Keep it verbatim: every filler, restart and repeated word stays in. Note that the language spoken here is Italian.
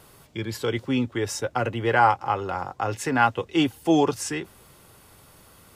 il ristori quinquies arriverà alla, al Senato e forse